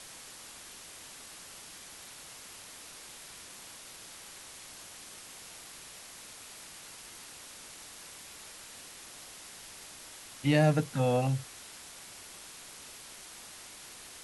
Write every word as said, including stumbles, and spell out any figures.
Iya betul.